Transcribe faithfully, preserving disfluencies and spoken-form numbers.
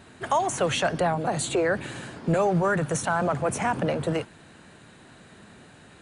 Also shut down last year. No word at this time on what's happening to the